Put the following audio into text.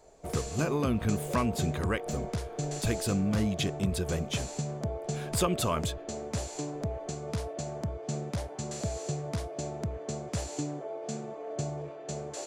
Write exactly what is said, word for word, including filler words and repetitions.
let alone confront and correct them, takes a major intervention. Sometimes